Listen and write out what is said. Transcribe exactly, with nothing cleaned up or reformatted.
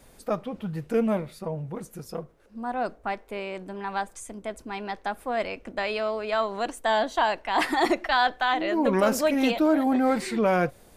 Statutul de tânăr sau în vârstă sau... Mă rog, poate dumneavoastră sunteți mai metaforic, dar eu iau vârsta așa, ca, ca atare, nu, după la scriitori uneori și la